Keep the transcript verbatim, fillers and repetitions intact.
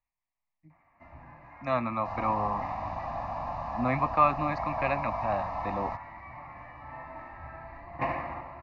No, no, no, pero no invocabas nubes con cara enojada, te lo...